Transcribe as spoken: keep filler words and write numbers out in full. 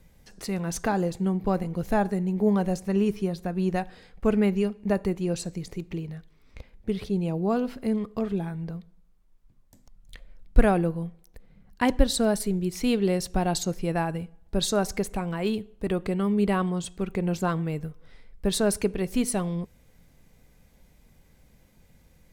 sen as cales non poden gozar de ningunha das delicias da vida por medio da tediosa disciplina. Virginia Woolf en Orlando. Prólogo. Hai persoas invisibles para a sociedade, persoas que están aí, pero que non miramos porque nos dan medo, persoas que precisan un